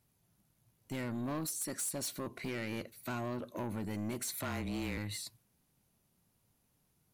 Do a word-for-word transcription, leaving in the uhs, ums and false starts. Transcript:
Their most successful period followed over the next five years.